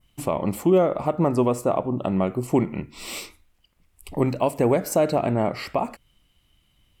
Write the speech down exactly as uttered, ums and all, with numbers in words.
Und früher hat man sowas da ab und an mal gefunden. Und auf der Webseite einer Sparkasse